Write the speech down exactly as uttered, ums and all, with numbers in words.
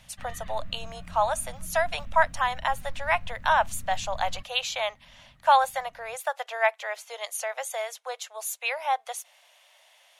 Principal Amy Collison serving part-time as the Director of Special Education. Collison agrees that the Director of Student Services, which will spearhead this